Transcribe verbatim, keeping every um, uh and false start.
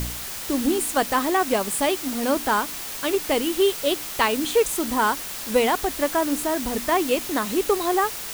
तुम्ही स्वतःला व्यावसायिक म्हणवता आणि तरीही एक टाइमशीट सुद्धा वेळापत्रकानुसार भरता येत नाही तुम्हाला?